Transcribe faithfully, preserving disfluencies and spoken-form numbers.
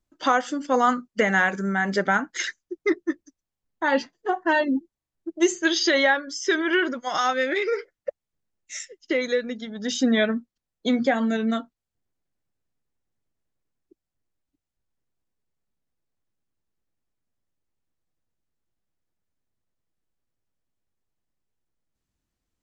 Parfüm falan denerdim bence ben. Her, her bir sürü şey yani sömürürdüm o A V M'nin şeylerini gibi düşünüyorum. İmkanlarını.